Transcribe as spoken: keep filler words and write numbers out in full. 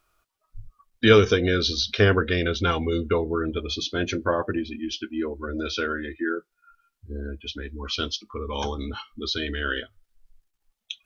The other thing is, is camber gain has now moved over into the suspension properties. It used to be over in this area here. And it just made more sense to put it all in the same area.